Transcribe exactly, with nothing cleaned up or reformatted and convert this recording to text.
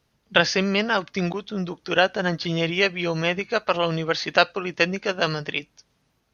Recentment ha obtingut un doctorat en enginyeria biomèdica per la Universitat Politècnica de Madrid.